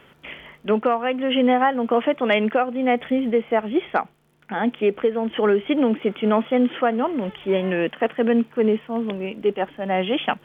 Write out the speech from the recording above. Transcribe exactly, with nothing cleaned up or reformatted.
Donc en règle générale, donc en fait, on a une coordinatrice des services hein, qui est présente sur le site. Donc c'est une ancienne soignante donc qui a une très très bonne connaissance donc, des personnes âgées.